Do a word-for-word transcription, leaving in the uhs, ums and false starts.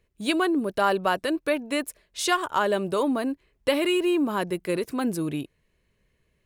یِمن مُطالباتن پیٚٹھ دِژ شاہ عالم دومن تحریری محادٕ کٔرِتھ منظوٗری۔